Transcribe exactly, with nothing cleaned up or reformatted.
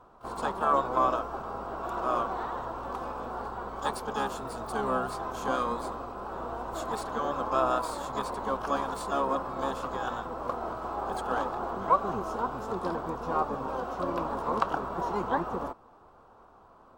take her on a lot of um, expeditions and tours and shows. She gets to go on the bus. She gets to go play in the snow up in Michigan. And it's great. He's obviously done a good job in uh, training her boat.